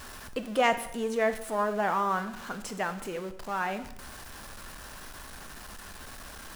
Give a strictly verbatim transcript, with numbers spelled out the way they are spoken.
It gets easier further on, Humpty Dumpty replied.